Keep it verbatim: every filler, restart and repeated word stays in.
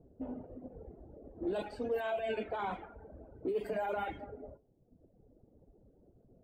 लक्ष्मी नारायण का एक हजार आठ